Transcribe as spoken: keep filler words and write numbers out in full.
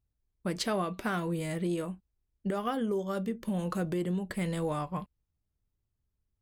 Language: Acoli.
wa cawa apar wiye aryo, dok aluka bipongो kabedo mukene woko.